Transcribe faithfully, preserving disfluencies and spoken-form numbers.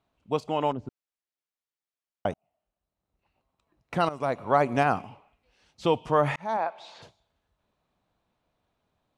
what's going on in society, kind of like right now. So perhaps